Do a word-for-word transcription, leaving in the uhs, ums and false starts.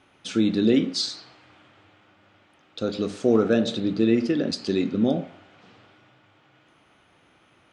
three deletes, total of four events to be deleted. Let's delete them all.